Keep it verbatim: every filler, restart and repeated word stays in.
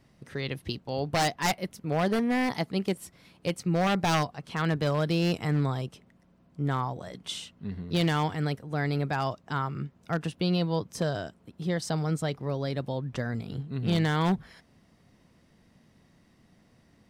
creative people, but I, it's more than that. I think it's it's more about accountability and like knowledge, mm-hmm. you know, and like learning about um or just being able to hear someone's like relatable journey, mm-hmm. you know.